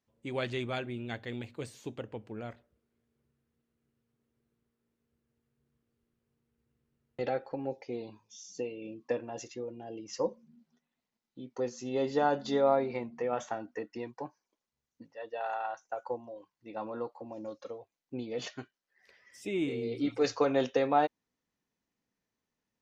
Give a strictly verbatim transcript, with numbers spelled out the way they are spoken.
Igual J Balvin acá en México es súper popular. Era como que se internacionalizó y pues sí, ella lleva vigente bastante tiempo. Ya ya está como, digámoslo, como en otro nivel. Eh, Sí, y pues con el tema